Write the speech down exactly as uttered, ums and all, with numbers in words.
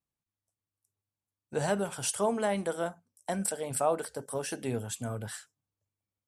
We hebben gestroomlijndere en vereenvoudigde procedures nodig.